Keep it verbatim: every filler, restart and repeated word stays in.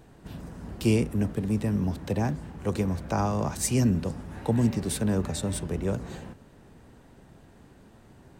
que nos permiten mostrar lo que hemos estado haciendo como institución de educación superior